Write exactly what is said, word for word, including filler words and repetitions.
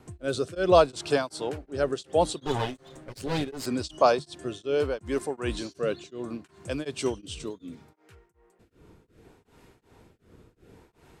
And as the third largest council, we have responsibility as leaders in this space to preserve our beautiful region for our children and their children's children.